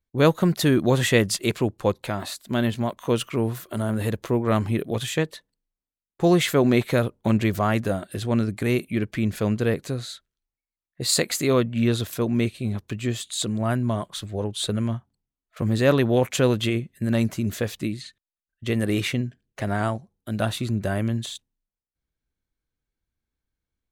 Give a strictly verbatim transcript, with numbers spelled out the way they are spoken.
Welcome to Watershed's April podcast. My name is Mark Cosgrove and I'm the head of programme here at Watershed. Polish filmmaker Andrzej Wajda is one of the great European film directors. His sixty-odd years of filmmaking have produced some landmarks of world cinema. From his early war trilogy in the nineteen fifties, Generation, Kanal and Ashes and Diamonds,